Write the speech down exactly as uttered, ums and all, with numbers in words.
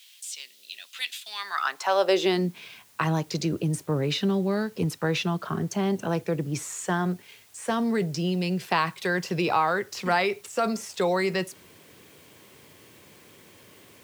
in, you know, print form or on television. I like to do inspirational work, inspirational content. I like there to be some, some redeeming factor to the art, right? Some story that's